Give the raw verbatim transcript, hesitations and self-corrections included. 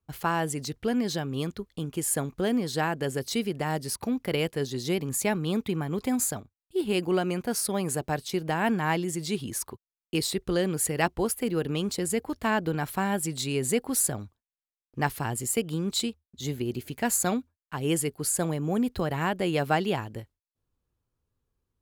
A fase de planejamento em que são planejadas atividades concretas de gerenciamento e manutenção e regulamentações a partir da análise de risco. Este plano será posteriormente executado na fase de execução. Na fase seguinte, de verificação, a execução é monitorada e avaliada.